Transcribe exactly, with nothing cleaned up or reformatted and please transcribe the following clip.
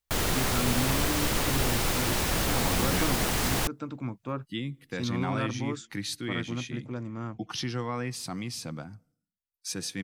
Ti, kteří náleží v Kristu Ježíši, ukřižovali sami sebe se svým